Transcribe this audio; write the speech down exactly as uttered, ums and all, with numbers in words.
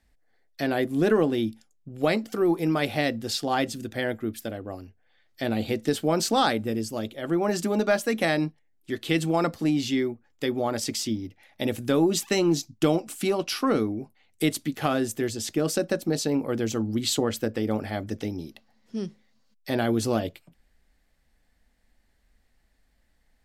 And I literally went through in my head the slides of the parent groups that I run. And I hit this one slide that is like, everyone is doing the best they can. Your kids want to please you. They want to succeed. And if those things don't feel true, it's because there's a skill set that's missing or there's a resource that they don't have that they need. Hmm. And I was like,